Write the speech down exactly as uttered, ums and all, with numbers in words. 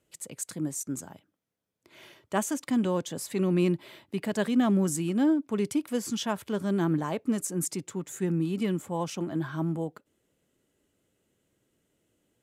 Rechtsextremisten sei. Das ist kein deutsches Phänomen, wie Katharina Mosene, Politikwissenschaftlerin am Leibniz-Institut für Medienforschung in Hamburg,